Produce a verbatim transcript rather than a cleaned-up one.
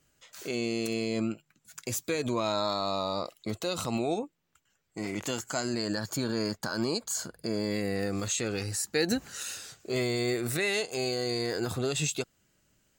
הספד הוא היותר חמור, יותר קל להתיר תענית מאשר הספד, ואנחנו נראה שיש